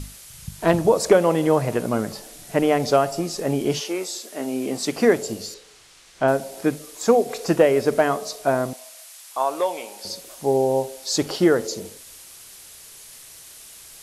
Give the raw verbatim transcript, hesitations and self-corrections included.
And what's going on in your head at the moment? Any anxieties, any issues, any insecurities? Uh, the talk today is about um, our longings for security.